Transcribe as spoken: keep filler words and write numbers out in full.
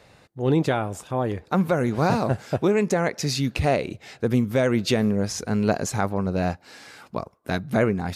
Morning, Giles. How are you? I'm very well. We're in Directors U K. They've been very generous and let us have one of their, well, they're very nice